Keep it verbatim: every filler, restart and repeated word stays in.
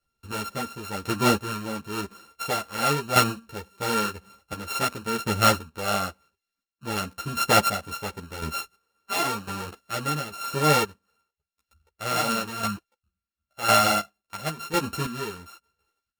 the senses like you're going through and going through. So I run to third, and the second baseman has the ball going two steps after second base. And then I scored, and um, uh, I haven't scored in two years.